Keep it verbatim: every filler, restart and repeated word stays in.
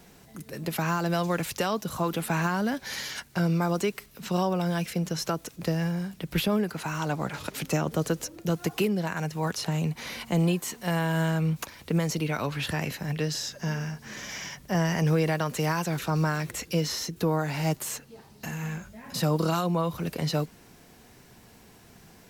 de verhalen wel worden verteld, de grote verhalen. Um, maar wat ik vooral belangrijk vind, is dat de, de persoonlijke verhalen worden verteld. Dat, het, dat de kinderen aan het woord zijn en niet uh, de mensen die daarover schrijven. Dus, uh, uh, en hoe je daar dan theater van maakt, is door het uh, zo rauw mogelijk en zo